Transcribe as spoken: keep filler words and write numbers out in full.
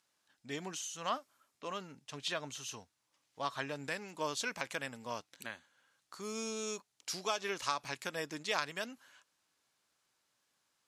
뇌물수수나 또는 정치자금 수수와 관련된 것을 밝혀내는 것. 네. 그 두 가지를 다 밝혀내든지 아니면